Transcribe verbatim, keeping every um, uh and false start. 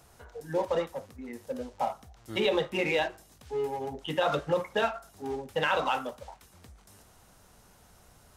له طريقة في الإلقاء، هي ماتيريال وكتابة نكتة وتنعرض على المسرح.